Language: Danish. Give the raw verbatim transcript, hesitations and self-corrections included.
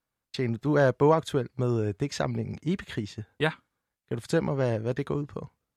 Tjene, du er bogaktuel med digtsamlingen Epikrise. Ja. Kan du fortælle mig, hvad, hvad det går ud på?